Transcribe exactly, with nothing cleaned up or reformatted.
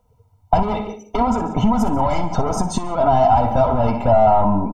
I mean, it was he was annoying to listen to, and I, I felt like um,